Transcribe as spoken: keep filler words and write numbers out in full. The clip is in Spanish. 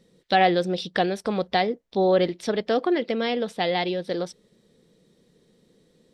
para los mexicanos como tal, por el, sobre todo con el tema de los salarios de los